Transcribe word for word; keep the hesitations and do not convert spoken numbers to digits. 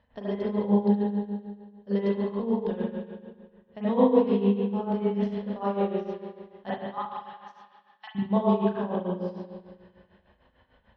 a little older, a little colder, and already are the mist fires and artifacts and molly calls.